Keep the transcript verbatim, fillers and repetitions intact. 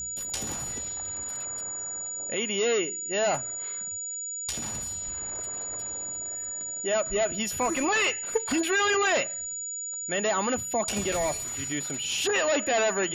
eighty-eight, yeah. Yep, yep, he's fucking lit! He's really lit! Mende, I'm gonna fucking get off if you do some shit like that ever again.